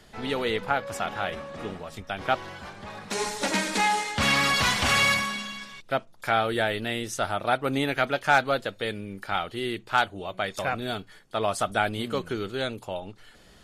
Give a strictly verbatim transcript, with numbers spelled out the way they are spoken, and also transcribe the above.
วี โอ เอ ภาคภาษาไทยกรุงวอชิงตันครับครับข่าวใหญ่ในสหรัฐวันนี้นะครับและคาดว่าจะเป็นข่าวที่พาดหัวไปต่อเนื่องตลอดสัปดาห์นี้ก็คือเรื่องของ